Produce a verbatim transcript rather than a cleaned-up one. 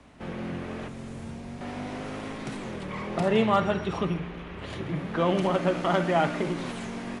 अरे माधर चोद गऊ माधर कहाँ से आ गई।